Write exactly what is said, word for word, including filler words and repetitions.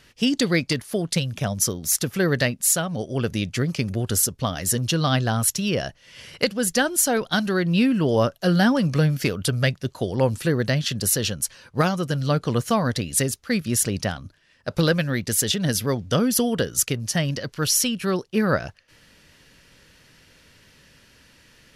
He directed fourteen councils to fluoridate some or all of their drinking water supplies in July last year. It was done so under a new law allowing Bloomfield to make the call on fluoridation decisions rather than local authorities as previously done. A preliminary decision has ruled those orders contained a procedural error.